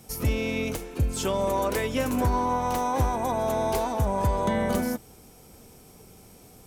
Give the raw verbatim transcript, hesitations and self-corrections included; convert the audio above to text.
چاره ما